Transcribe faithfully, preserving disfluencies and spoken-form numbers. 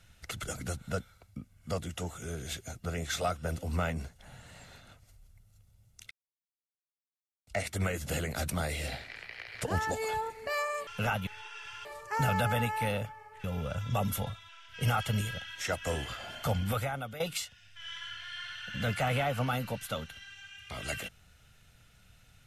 Ik bedank dat, dat, dat u toch uh, erin geslaagd bent om mijn echte mededeling uit mij uh, te ontlokken. Radio. Nou, daar ben ik uh, zo uh, bang voor. In hart en nieren. Chapeau. Kom, we gaan naar Beeks. Dan krijg jij van mij een kopstoot. Nou, lekker.